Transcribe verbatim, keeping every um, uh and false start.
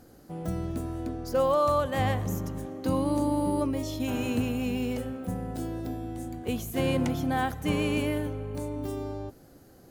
So lässt du mich hier, ich sehn mich nach dir.